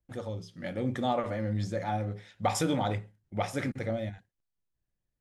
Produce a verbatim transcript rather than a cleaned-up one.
كده خالص يعني، لو ممكن اعرف يعني مش زي انا بحسدهم عليه، وبحسدك انت كمان يعني.